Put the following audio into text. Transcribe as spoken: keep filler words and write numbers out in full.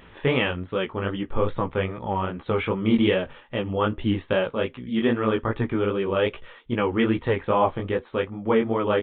fans, like whenever you post something on social media and one piece that like you didn't really particularly like, you know, really takes off and gets like way more likes